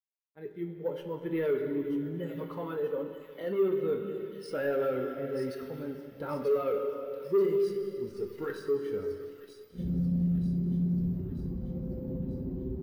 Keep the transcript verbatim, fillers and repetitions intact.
And if you watch my videos and you've never commented on any of them, say hello in these comments down below. This was the Bristol Show.